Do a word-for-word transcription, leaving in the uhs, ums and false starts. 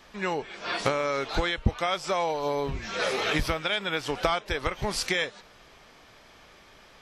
koji je pokazao izvanredne rezultate, vrhunske.